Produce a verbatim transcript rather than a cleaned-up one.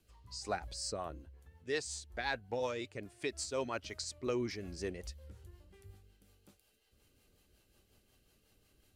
Slap son. This bad boy can fit so much explosions in it.